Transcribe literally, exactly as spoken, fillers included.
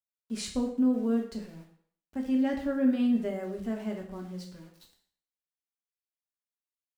He spoke no word to her, but he let her remain there with her head upon his breast.